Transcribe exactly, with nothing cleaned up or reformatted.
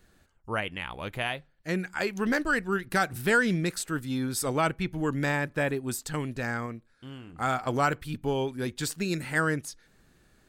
right now, okay? And I remember it re- got very mixed reviews. A lot of people were mad that it was toned down. Mm. Uh, a lot of people, like, just the inherent